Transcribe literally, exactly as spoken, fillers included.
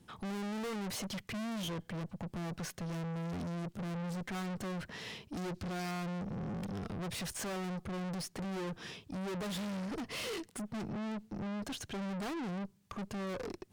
У меня миллионы всяких книжек я покупаю постоянно, и про музыкантов, и про вообще в целом про индустрию. И я даже тут не, не, не то, что прям недавно, но какой-то